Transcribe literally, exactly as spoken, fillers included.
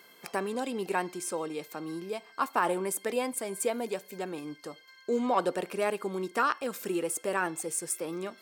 porta minori migranti soli e famiglie a fare un'esperienza insieme di affidamento, un modo per creare comunità e offrire speranza e sostegno